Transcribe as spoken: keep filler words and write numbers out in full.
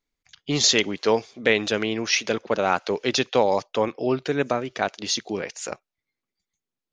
In seguito, Benjamin uscì dal quadrato e gettò Orton oltre le barricate di sicurezza.